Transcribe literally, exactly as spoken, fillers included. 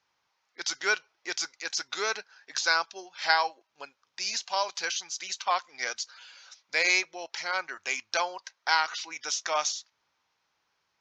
It's a good it's a it's a good example how when these politicians, these talking heads, they will pander. They don't actually discuss